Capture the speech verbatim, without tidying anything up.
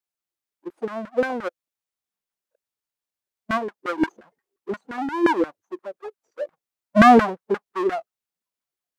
Isä malttinsa, jos vain haluat sitä katsoa. Mallit tuttuja